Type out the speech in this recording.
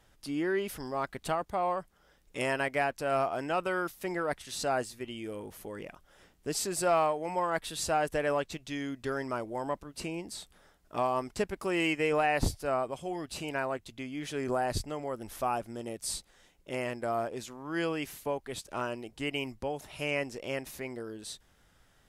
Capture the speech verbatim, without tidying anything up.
Deary from Rock Guitar Power, and I got uh, another finger exercise video for you. This is uh, one more exercise that I like to do during my warm-up routines. Um, typically they last, uh, the whole routine I like to do usually lasts no more than five minutes and uh, is really focused on getting both hands and fingers